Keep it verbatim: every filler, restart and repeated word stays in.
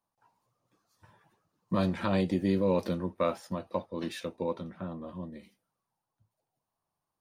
Mae'n rhaid iddi fod yn rhywbeth mae pobl eisiau bod yn rhan ohoni.